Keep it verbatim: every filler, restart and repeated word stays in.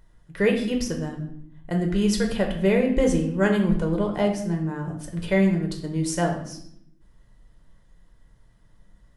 great heaps of them, and the bees were kept very busy running with the little eggs in their mouths and carrying them into the new cells.